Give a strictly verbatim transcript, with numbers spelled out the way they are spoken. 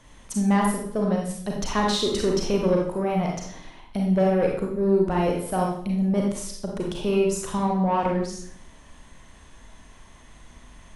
Its massive filaments attached it to a table of granite, and there it grew by itself in the midst of the cave's calm waters.